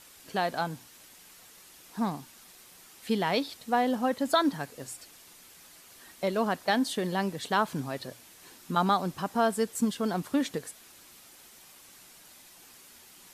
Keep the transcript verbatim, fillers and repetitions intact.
Kleid an. Hm. Vielleicht, weil heute Sonntag ist. Ello hat ganz schön lang geschlafen heute. Mama und Papa sitzen schon am Frühstückstisch.